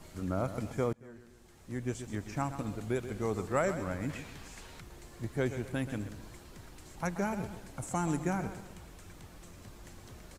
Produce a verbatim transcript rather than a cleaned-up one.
enough until you're, you're just you're chomping at the bit to go to the driving range because you're thinking, I got it. I finally got it.